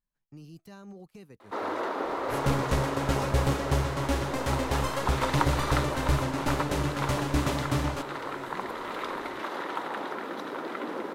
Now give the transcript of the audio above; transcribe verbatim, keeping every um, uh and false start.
נהייתה מורכבת יותר.